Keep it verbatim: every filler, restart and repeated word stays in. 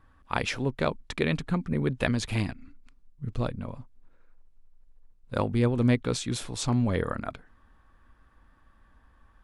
"I shall look out to get into company with them as can," replied Noah. "They'll be able to make us useful some way or another."